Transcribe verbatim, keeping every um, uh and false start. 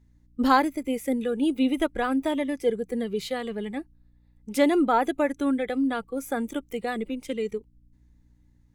భారతదేశంలోని వివిధ ప్రాంతాలలో జరుగుతున్న విషయాల వలన జనం బాధపడుతూండటం నాకు సంతృప్తిగా అనిపించలేదు.